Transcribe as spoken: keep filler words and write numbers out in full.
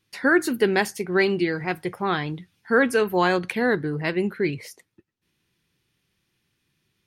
Herds of domestic reindeer have declined; herds of wild caribou have increased.